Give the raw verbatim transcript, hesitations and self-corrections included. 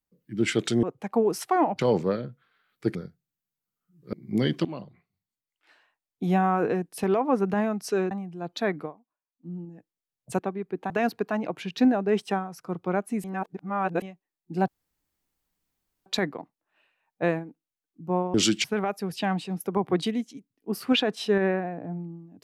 i doświadczenie taką swoją opcjowe. No i to mam. Ja celowo zadając pytanie dlaczego, za tobie pytanie, zadając pytanie o przyczyny odejścia z korporacji, mała pytanie dlaczego. Bo Życie. obserwacją chciałam się z tobą podzielić i usłyszeć